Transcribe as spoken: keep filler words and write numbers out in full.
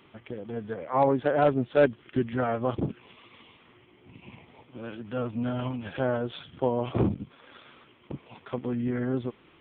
Okay, it always hasn't said good driver. It does now, and it has for a couple of years.